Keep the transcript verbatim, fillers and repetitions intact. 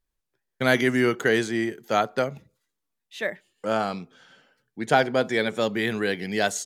Can I give you a crazy thought, though? Sure. Um, we talked about the N F L being rigged, and yes,